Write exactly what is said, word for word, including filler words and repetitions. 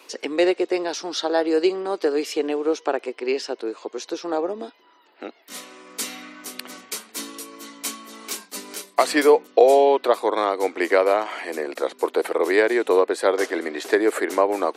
En vez de que tengas un salario digno, te doy cien euros para que críes a tu hijo. ¿Pero esto es una broma? Ha sido otra jornada complicada en el transporte ferroviario, todo a pesar de que el Ministerio firmaba un acuerdo